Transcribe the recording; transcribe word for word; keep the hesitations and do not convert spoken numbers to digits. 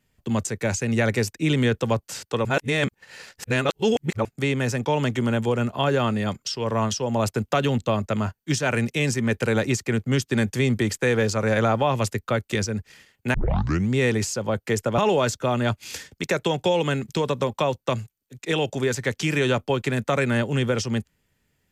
sekä sen jälkeiset ilmiöt ovat todella viimeisen kolmenkymmenen vuoden ajan ja suoraan suomalaisten tajuntaan tämä Ysärin ensimetreillä iskenyt mystinen Twin Peaks T V-sarja elää vahvasti kaikkien sen näkyvyyden mielissä, vaikkei sitä haluaiskaan. Ja mikä tuon kolmen tuotanton kautta elokuvia sekä kirjoja, poikineen tarina ja universumin